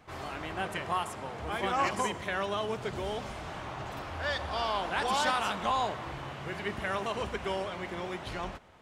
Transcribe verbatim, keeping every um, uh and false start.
Well, I mean, that's okay. impossible. I know. We have to be parallel with the goal. Hey, oh, That's what? a shot on goal. We have to be parallel with the goal, and we can only jump